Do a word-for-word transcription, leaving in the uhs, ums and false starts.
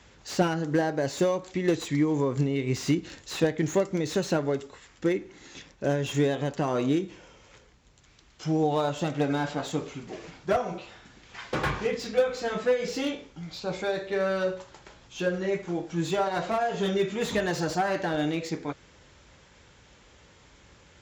semblable à ça, puis le tuyau va venir ici. Ça fait qu'une fois que mais ça, ça va être coupé, euh, je vais retailler pour euh, simplement faire ça plus beau. Donc, les petits blocs que ça me fait ici, ça fait que je n'ai pour plusieurs affaires, je n'ai plus que nécessaire étant donné que c'est pas